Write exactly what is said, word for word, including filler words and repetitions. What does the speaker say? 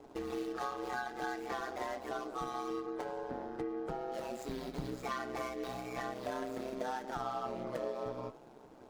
光耀多少的中国，演习地上的面容有许多痛苦。